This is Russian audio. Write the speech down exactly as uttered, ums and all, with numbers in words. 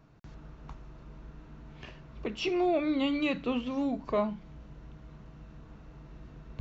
почему у меня нету звука